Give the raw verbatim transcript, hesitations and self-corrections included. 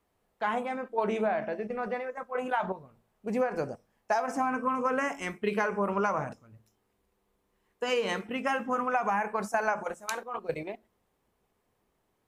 कहीं आम पढ़ाटा जब न जान पढ़ी लाभ कौन बुझीपार तो तापर से कौन कले एम्पिरिकल फॉर्मूला बाहर कले तो ये एम्पिरिकल फॉर्मूला बाहर कर सारा पर से कौन करेंगे